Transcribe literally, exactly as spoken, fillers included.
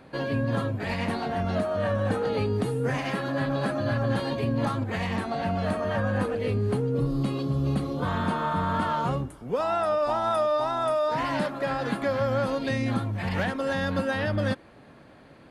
Whoa, I've got a girl named Ram-a-lam-a-lam-a-lam.